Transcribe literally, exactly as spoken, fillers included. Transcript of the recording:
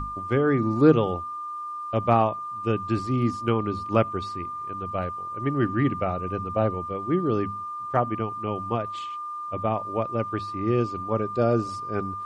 very little about the disease known as leprosy in the Bible. I mean, we read about it in the Bible, but we really probably don't know much about what leprosy is and what it does. And